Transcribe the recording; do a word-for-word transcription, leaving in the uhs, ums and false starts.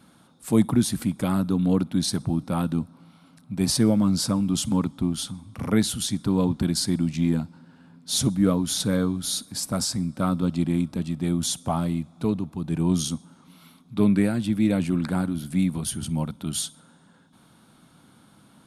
Foi crucificado, morto e sepultado, desceu à mansão dos mortos, ressuscitou ao terceiro dia, subiu aos céus, está sentado à direita de Deus Pai Todo-Poderoso, donde há de vir a julgar os vivos e os mortos.